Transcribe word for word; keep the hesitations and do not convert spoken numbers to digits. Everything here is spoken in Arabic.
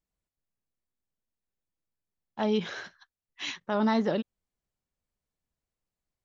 ايوه. طب انا عايزه اقول